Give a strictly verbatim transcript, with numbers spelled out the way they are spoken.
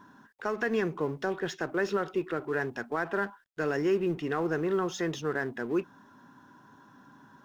Cal tenir en compte el que estableix l'article quaranta-quatre de la Llei vint-i-nou de mil nou-cents noranta-vuit